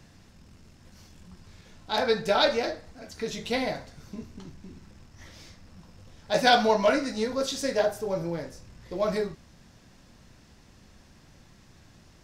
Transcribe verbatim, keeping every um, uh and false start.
I haven't died yet. That's because you can't. I have more money than you. Let's just say that's the one who wins. The one who